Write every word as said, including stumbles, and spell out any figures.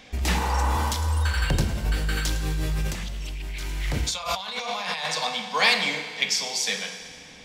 So I finally got my hands on the brand new Pixel seven.